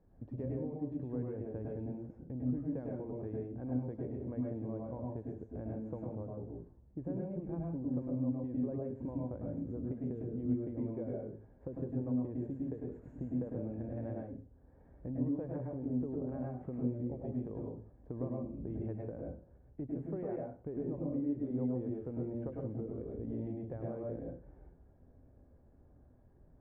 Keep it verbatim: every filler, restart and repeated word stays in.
To get more digital radio stations, improve sound quality, and also get information like artists and song titles. It's only compatible with some of Nokia's latest smartphones that feature U S B on the go, such as the Nokia C six, C seven and N eight. And you also have to install an app from the Office Store to run the headset. It's a free app, but it's not immediately obvious from the instruction booklet that you need to download it.